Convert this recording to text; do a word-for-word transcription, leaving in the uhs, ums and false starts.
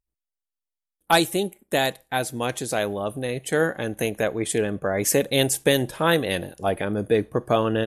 I think that as much as I love nature and think that we should embrace it and spend time in it, like I'm a big proponent